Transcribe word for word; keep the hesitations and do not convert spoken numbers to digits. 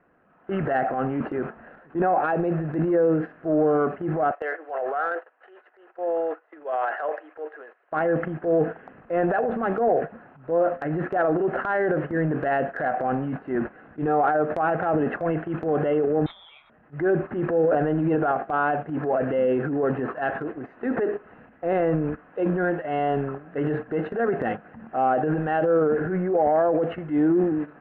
feedback on YouTube. You know, I made these videos for people out there who want to learn, to teach people, to uh, help people, to inspire people, and that was my goal. But I just got a little tired of hearing the bad crap on YouTube. You know, I reply probably to twenty people a day or good people, and then you get about five people a day who are just absolutely stupid and ignorant, and they just bitch at everything. Uh, it doesn't matter who you are, what you do.